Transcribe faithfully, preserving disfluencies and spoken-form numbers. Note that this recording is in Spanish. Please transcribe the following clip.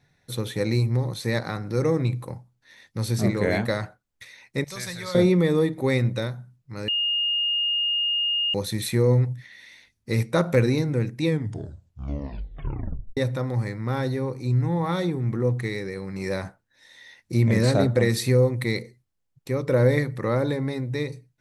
socialismo sea andrónico. No sé si lo Ok. ubica. Sí, Entonces sí, yo sí. ahí me doy cuenta, me doy posición, está perdiendo el tiempo. Ya estamos en mayo y no hay un bloque de unidad. Y me da la Exacto. impresión que, que otra vez probablemente